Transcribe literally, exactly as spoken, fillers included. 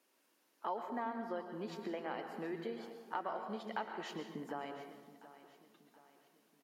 Aufnahmen sollten nicht länger als nötig, aber auch nicht abgeschnitten sein.